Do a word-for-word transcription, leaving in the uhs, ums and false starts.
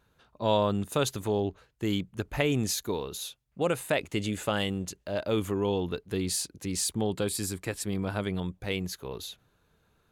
on, first of all, the, the pain scores. What effect did you find uh, overall that these these small doses of ketamine were having on pain scores?